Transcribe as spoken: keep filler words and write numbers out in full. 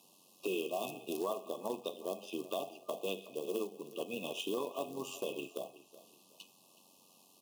Teheran, igual que moltes grans ciutats, pateix de greu contaminació atmosfèrica.